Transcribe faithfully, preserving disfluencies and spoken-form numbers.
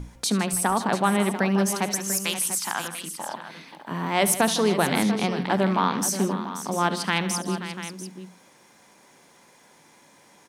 to myself, I wanted to bring those types of spaces to other people, uh, especially women and other moms who a lot of times we